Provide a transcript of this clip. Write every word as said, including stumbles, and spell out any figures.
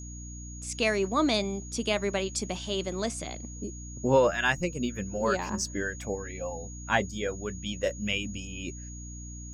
scary woman to get everybody to behave and listen. Well, and I think an even more yeah. conspiratorial idea would be that maybe